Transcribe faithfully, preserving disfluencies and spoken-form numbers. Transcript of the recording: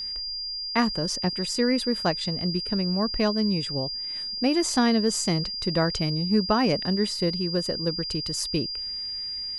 Athos, after serious reflection and becoming more pale than usual, made a sign of assent to D'Artagnan, who by it understood he was at liberty to speak.